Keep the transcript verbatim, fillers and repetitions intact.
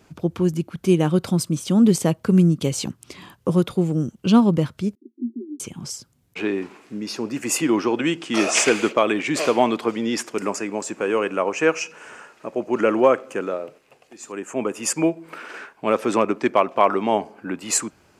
On propose d'écouter la retransmission de sa communication. Retrouvons Jean-Robert Pitt. Séance. J'ai une mission difficile aujourd'hui qui est celle de parler juste avant notre ministre de l'Enseignement supérieur et de la Recherche à propos de la loi qu'elle a sur les fonds baptismaux en la faisant adopter par le Parlement le dix août.